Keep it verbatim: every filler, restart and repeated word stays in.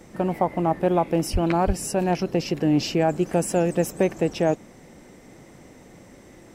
Că nu fac un apel la pensionari să ne ajute și dânsii, adică să respecte ceea